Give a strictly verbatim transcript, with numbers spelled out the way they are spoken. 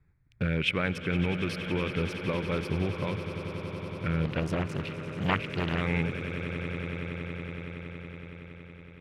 Äh, Schweinsgern Nobelspur, das blau-weiße Hochhaus. Äh, da saß ich nächtelang